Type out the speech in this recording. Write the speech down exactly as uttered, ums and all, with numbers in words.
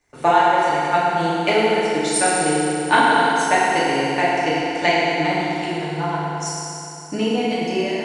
The virus and accompanying illness which suddenly and unexpectedly affected and claimed many human lives. Near and dear